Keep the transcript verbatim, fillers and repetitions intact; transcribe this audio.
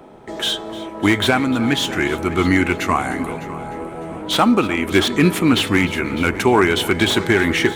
We examine the mystery of the Bermuda Triangle. Some believe this infamous region, notorious for disappearing ship